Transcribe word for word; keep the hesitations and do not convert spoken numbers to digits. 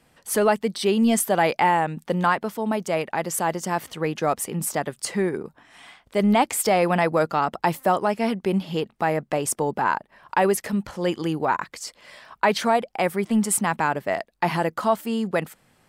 So like the genius that I am, the night before my date, I decided to have three drops instead of two. The next day when I woke up, I felt like I had been hit by a baseball bat. I was completely whacked. I tried everything to snap out of it. I had a coffee, went